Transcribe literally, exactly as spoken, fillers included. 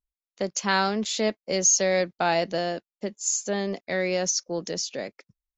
The township is served by the Pittston Area School District.